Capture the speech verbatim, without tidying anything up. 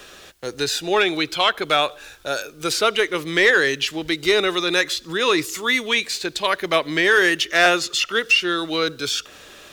Uh, this morning we talk about uh, the subject of marriage. We'll begin over the next really three weeks to talk about marriage as Scripture would describe.